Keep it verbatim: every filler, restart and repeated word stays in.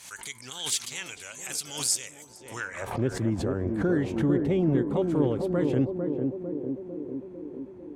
Acknowledge Canada as a mosaic, where ethnicities are encouraged to retain their cultural expression